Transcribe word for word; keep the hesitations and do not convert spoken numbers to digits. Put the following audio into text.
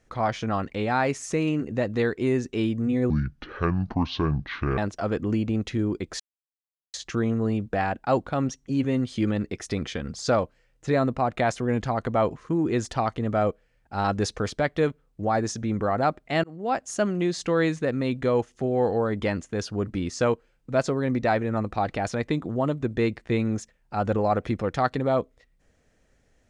caution on A I, saying that there is a nearly ten percent chance of it leading to extremely bad outcomes, even human extinction. So today on the podcast, we're going to talk about who is talking about uh, this perspective, why this is being brought up, and what some news stories that may go for or against this would be. So that's what we're going to be diving in on the podcast. And I think one of the big things uh, that a lot of people are talking about